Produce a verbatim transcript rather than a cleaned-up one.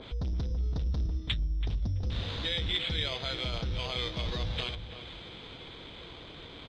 Yeah, usually I'll have a, I'll have a, a rough time.